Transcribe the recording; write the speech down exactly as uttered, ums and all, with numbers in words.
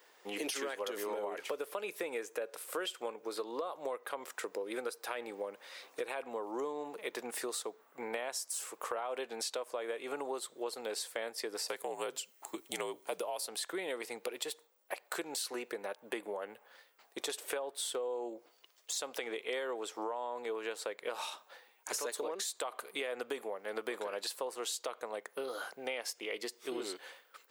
You interactive mode. But the funny thing is that the first one was a lot more comfortable, even the tiny one. It had more room. It didn't feel so nasty, crowded and stuff like that. Even it was, wasn't as fancy as the second one, had, you know, had the awesome screen and everything, but it just, I couldn't sleep in that big one. It just felt so, something, the air was wrong. It was just like, ugh. I felt so like stuck. Yeah, in the big one, in the big okay. one. I just felt sort of stuck and like, ugh, nasty. I just, it hmm. was...